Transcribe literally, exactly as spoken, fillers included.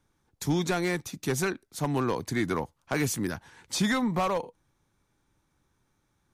두 장의 티켓을 선물로 드리도록 하겠습니다. 지금 바로